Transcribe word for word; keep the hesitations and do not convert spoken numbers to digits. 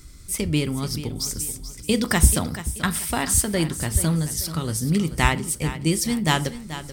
receberam as bolsas. Educação. A farsa da educação nas escolas militares é desvendada